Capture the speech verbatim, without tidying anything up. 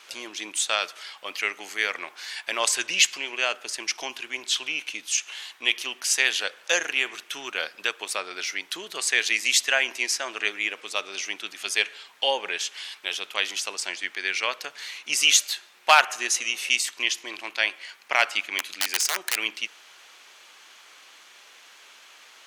tínhamos endossado ao anterior governo, a nossa disponibilidade para sermos contribuintes líquidos naquilo que seja a reabertura da Pousada da Juventude, ou seja, existirá a intenção de reabrir a Pousada da Juventude e fazer obras nas atuais instalações do I P D J. Existe parte desse edifício que neste momento não tem praticamente utilização, que era um